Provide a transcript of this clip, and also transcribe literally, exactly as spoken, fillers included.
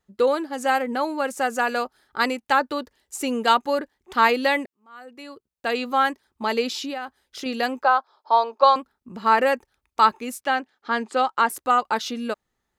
दोन हजार णव वर्सा जालो आनी तातूंत Singapore, Thailand, Maldives, Taiwan, Malaysia, Sri Lanka, हाँगकाँग, Bharat, Pakistan हांचो आस्पाव आशिल्लो.